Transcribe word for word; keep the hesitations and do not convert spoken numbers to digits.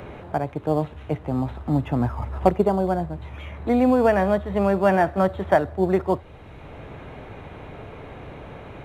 para que todos estemos mucho mejor. Orquídea, muy buenas noches. Lili, muy buenas noches y muy buenas noches al público.